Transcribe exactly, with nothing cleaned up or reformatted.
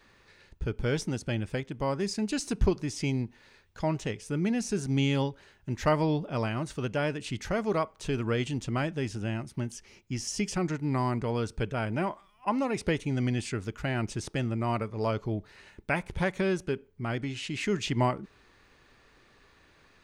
per person that's been affected by this. And just to put this in context, the minister's meal and travel allowance for the day that she travelled up to the region to make these announcements is six hundred and nine dollars per day. Now, I'm not expecting the Minister of the Crown to spend the night at the local backpackers, but maybe she should. She might